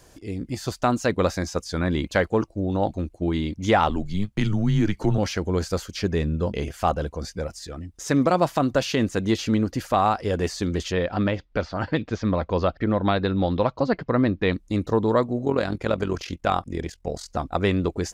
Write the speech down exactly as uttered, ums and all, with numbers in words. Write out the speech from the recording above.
E in sostanza è quella sensazione lì, cioè qualcuno con cui dialoghi e lui riconosce quello che sta succedendo e fa delle considerazioni. Sembrava fantascienza dieci minuti fa e adesso invece a me personalmente sembra la cosa più normale del mondo. La cosa che probabilmente introdurrà Google è anche la velocità di risposta, avendo questa